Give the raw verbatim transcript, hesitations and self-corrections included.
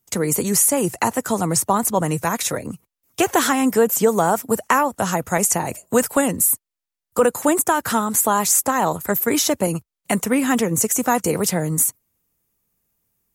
factories that use safe, ethical, and responsible manufacturing. Get the high-end goods you'll love without the high price tag with Quince. Go to quince.com slash style for free shipping and three sixty-five day returns.